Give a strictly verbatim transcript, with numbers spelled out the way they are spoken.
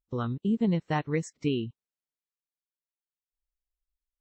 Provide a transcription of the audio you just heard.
problem, even if that risk d